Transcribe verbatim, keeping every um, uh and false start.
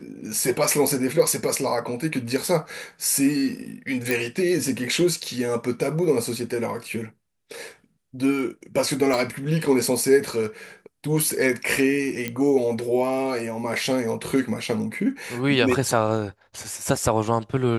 C'est pas se lancer des fleurs, c'est pas se la raconter que de dire ça. C'est une vérité, et c'est quelque chose qui est un peu tabou dans la société à l'heure actuelle. De, parce que dans la République, on est censé être euh, tous être créés égaux en droit et en machin et en truc, machin mon cul. Oui, Mais après, ça, ça, ça, ça rejoint un peu le,